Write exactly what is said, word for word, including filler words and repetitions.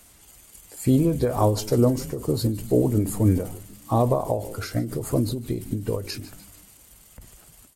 Viele der Ausstellungsstücke sind Bodenfunde, aber auch Geschenke von Sudetendeutschen.